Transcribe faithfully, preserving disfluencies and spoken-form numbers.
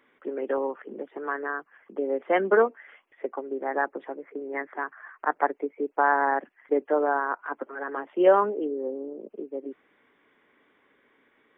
primeiro fin de semana de decembro. Se convidará pois a veciñanza a participar de toda a programación e de, e de